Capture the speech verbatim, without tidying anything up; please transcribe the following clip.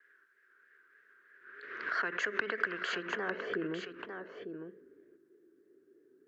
Хочу переключить на Афину.